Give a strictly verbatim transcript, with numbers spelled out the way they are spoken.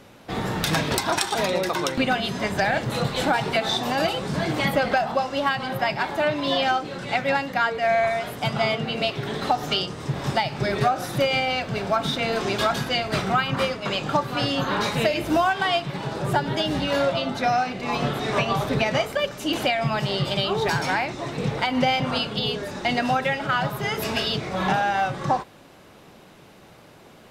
We don't eat dessert traditionally, so but what we have is like after a meal, everyone gathers and then we make coffee. Like we roast it, we wash it, we roast it, we grind it, we make coffee. So it's more like something you enjoy doing things together. It's like tea ceremony in Asia, right? And then we eat in the modern houses, we eat uh, pork.